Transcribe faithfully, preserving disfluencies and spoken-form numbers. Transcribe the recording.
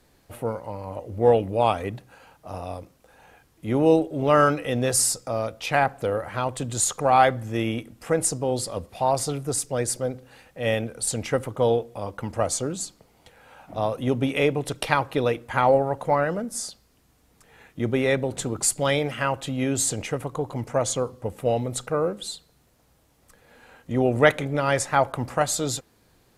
For uh, worldwide, uh, you will learn in this uh, chapter how to describe the principles of positive displacement and centrifugal uh, compressors. Uh, you'll be able to calculate power requirements. You'll be able to explain how to use centrifugal compressor performance curves. You will recognize how compressors